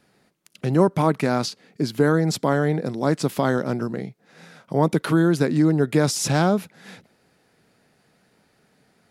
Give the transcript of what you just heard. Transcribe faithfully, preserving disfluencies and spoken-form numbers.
And your podcast is very inspiring and lights a fire under me. I want the careers that you and your guests have.